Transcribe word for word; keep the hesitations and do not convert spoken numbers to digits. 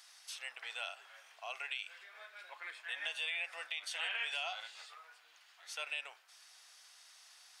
incident మీద already నిన్న జరిగినటువంటి ఇన్సిడెంట్ మీద సార్ నేను